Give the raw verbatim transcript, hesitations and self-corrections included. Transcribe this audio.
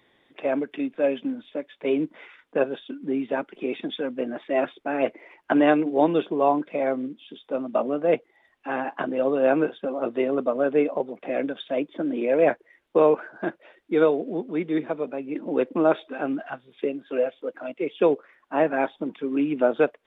September two thousand sixteen that these applications are being assessed by. And then one is long-term sustainability, uh, and the other end is the availability of alternative sites in the area. Well, you know, we do have a big waiting list, and as the same as the rest of the county. So I've asked them to revisit